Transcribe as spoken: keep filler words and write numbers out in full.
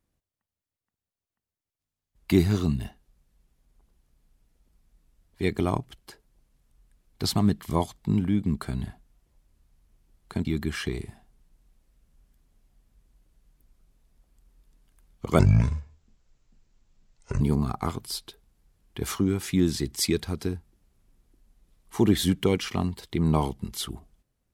Gehirne. Wer glaubt, dass man mit Worten lügen könne, könnt ihr geschehe. Röntgen. Ein junger Arzt, der früher viel seziert hatte, fuhr durch Süddeutschland dem Norden zu.